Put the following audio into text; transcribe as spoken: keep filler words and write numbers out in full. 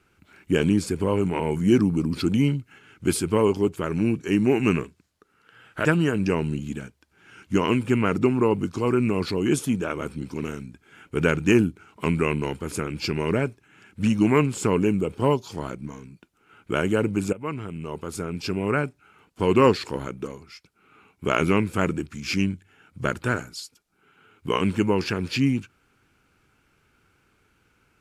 یعنی سپاه معاویه روبرو شدیم، به سپاه خود فرمود ای مؤمنان، حکمی انجام میگیرد یا آنکه مردم را به کار ناشایستی دعوت میکنند و در دل آن را ناپسند شمارد، بیگمان سالم و پاک خواهد ماند و اگر به زبان هم ناپسند شمارد پاداش خواهد داشت و از آن فرد پیشین برتر است. و آنکه با شمشیر